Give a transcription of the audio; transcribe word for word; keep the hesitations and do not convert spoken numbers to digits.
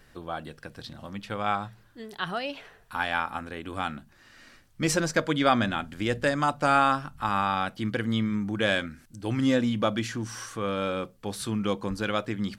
Uvádět Kateřina Lomičová. Ahoj. A já Andrej Duhan. My se dneska podíváme na dvě témata a tím prvním bude domnělý Babišův posun do konzervativních